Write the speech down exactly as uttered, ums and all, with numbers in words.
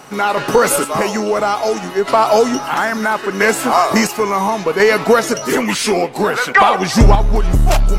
Not oppressive, pay you what I owe you. If I owe you, I am not finessing. Peaceful and humble, they aggressive, then we show aggression. If I was you, I wouldn't fuck with